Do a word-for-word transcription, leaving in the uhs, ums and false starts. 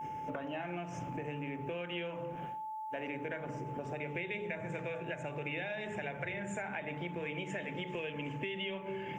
acompañarnos desde el directorio, la directora Rosario Pérez, gracias a todas las autoridades, a la prensa, al equipo de INISA, al equipo del Ministerio,